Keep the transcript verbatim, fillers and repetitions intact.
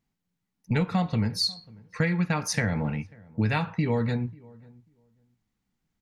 No compliments. Pray without ceremony, without the organ.